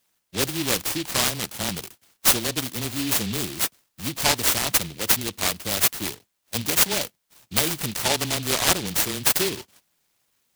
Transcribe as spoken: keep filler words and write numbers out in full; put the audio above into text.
Whether you love true crime or comedy, celebrity interviews or news, you call the shots on What's in Your Podcast too. And guess what? Now you can call them on your auto insurance too.